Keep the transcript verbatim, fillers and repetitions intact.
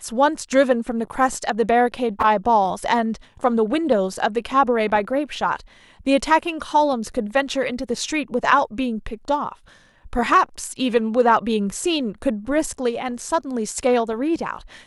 bullets once driven from the crest of the barricade by balls and from the windows of the cabaret by grapeshot, the attacking columns could venture into the street without being picked off. Perhaps, even without being seen, could briskly and suddenly scale the redoubt,